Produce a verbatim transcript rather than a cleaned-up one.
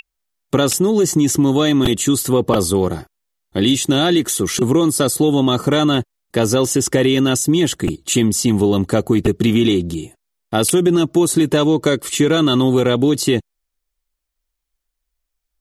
Проснулось несмываемое чувство позора. Лично Алексу шеврон со словом «охрана» казался скорее насмешкой, чем символом какой-то привилегии. Особенно после того, как вчера на новой работе